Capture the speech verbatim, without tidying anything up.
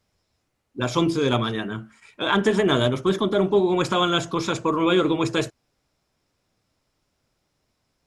Las once de la mañana. Antes de nada, ¿nos puedes contar un poco cómo estaban las cosas por Nueva York? ¿Cómo está